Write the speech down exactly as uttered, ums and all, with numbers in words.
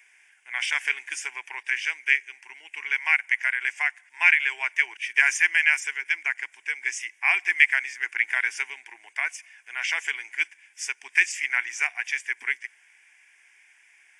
în așa fel încât să vă protejăm de împrumuturile mari pe care le fac marile O A T-uri și de asemenea să vedem dacă putem găsi alte mecanisme prin care să vă împrumutați, în așa fel încât să puteți finaliza aceste proiecte.